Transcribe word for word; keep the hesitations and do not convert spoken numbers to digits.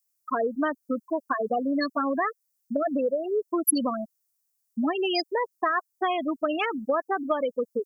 खरिदमा छुटको फाइदा लिन पाउँदा म धेरै खुसी भएँ। मैले यसमा सात सय रुपैयाँ बचत गरेको छु।